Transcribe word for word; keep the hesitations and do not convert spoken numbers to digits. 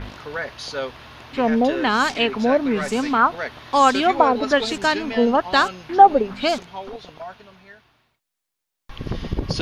correct. So ચેન્નઈના Egmore મ્યુઝિયમમાં audio માર્ગદર્શિકાની ગુણવત્તા નબળી છે.